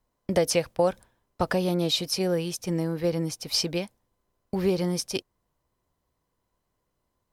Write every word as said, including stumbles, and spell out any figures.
До тех пор, пока я не ощутила истинной уверенности в себе, уверенности